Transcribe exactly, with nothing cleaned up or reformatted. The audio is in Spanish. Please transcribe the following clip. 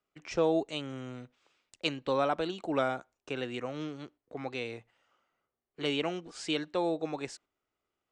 show en, en toda la película que le dieron como que le dieron cierto como que